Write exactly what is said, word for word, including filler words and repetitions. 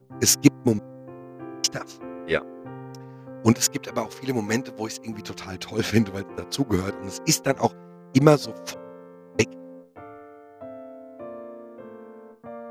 es gibt Momente, wo ich das. Ja. Und es gibt aber auch viele Momente, wo ich es irgendwie total toll finde, weil es dazugehört. Und es ist dann auch immer so